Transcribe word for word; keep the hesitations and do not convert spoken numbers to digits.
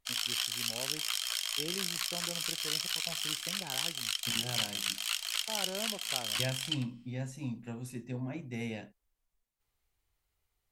dentro desses imóveis, eles estão dando preferência para construir sem garagem? Sem garagem. Caramba, cara. E assim, e assim, para você ter uma ideia,